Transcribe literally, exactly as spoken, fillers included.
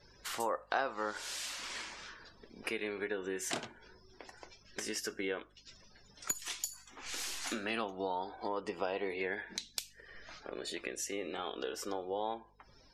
forever getting rid of this. This used to be a middle wall or a divider here. As you can see, now there's no wall.